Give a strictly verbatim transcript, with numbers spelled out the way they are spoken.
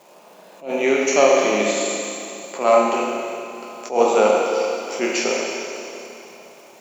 A new child is planned for the future.